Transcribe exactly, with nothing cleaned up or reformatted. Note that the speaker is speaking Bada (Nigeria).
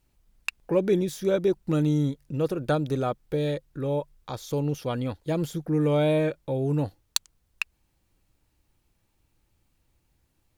Klo be ni suwe be kunani Notre Dame de la Paix lo asonu swanyo. Yam suklo loe ouno.